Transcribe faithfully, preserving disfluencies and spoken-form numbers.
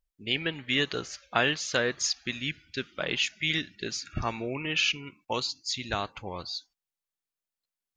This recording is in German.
Nehmen wir das allseits beliebte Beispiel des harmonischen Oszillators.